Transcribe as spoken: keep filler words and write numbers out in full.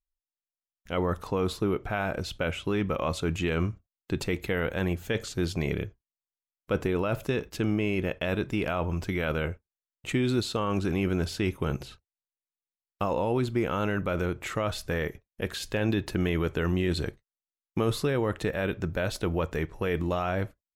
I work closely with Pat especially, but also Jim, to take care of any fixes needed. But they left it to me to edit the album together, choose the songs and even the sequence. I'll always be honored by the trust they extended to me with their music. Mostly I work to edit the best of what they played live